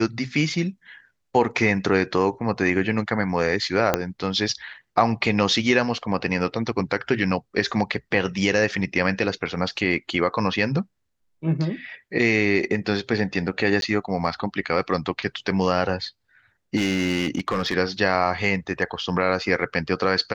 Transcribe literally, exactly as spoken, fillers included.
es difícil porque dentro de todo, como te digo, yo nunca me mudé de ciudad. Entonces, aunque no siguiéramos como teniendo tanto contacto, yo no es como que perdiera definitivamente las personas que, que iba conociendo. Ujú. Eh, entonces, pues entiendo que haya sido como más complicado de pronto que tú te mudaras y, y conocieras ya gente, te acostumbraras y de repente otra vez